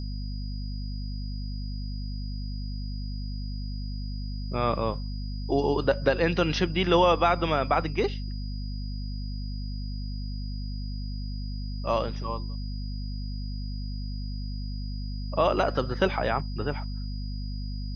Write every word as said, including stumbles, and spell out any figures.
اه اه. وده ده الانترنشيب دي اللي هو بعد ما بعد الجيش. اه ان شاء الله. اه لا طب ده تلحق يا عم، ده تلحق.